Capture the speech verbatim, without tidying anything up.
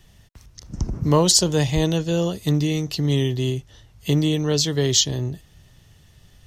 Most of the Hannahville Indian Community Indian Reservation